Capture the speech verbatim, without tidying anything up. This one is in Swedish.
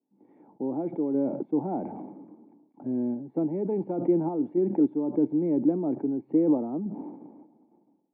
Och här står det så här. Eh, Sanhedrin satt i en halvcirkel så att dess medlemmar kunde se varann.